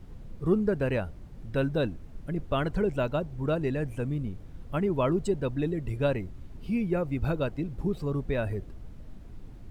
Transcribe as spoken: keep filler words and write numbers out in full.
रुंद दऱ्या, दलदल आणि पाणथळ जागांत बुडालेल्या जमिनी आणि वाळूचे दबलेले ढिगारे ही या विभागातील भूस्वरूपे आहेत.